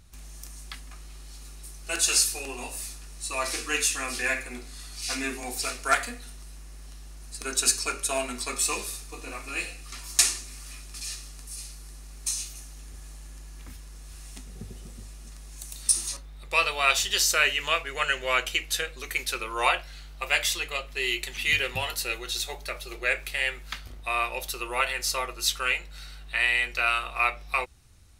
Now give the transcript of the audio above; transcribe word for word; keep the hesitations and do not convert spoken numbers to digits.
That's just fallen off, so I could reach around back and, and move off that bracket. So that just clipped on and clips off. Put that up there. By the way, I should just say, you might be wondering why I keep looking to the right. I've actually got the computer monitor, which is hooked up to the webcam uh, off to the right hand side of the screen, and uh, I, I